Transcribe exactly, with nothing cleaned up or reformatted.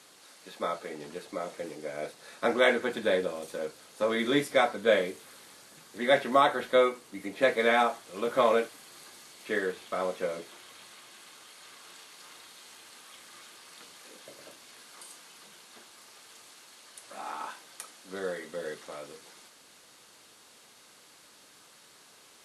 Just my opinion. Just my opinion, guys. I'm glad to put the date on. So, so we at least got the date. If you got your microscope, you can check it out. Look on it. Cheers. Final chug. Ah, very, very pleasant.